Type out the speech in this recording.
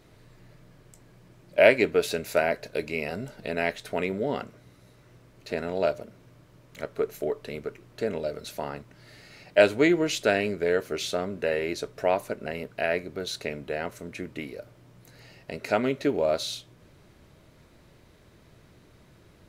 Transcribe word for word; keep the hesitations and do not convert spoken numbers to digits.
Agabus, in fact, again, in Acts twenty-one, ten and eleven. I put fourteen, but ten, eleven is fine. As we were staying there for some days, a prophet named Agabus came down from Judea, and coming to us,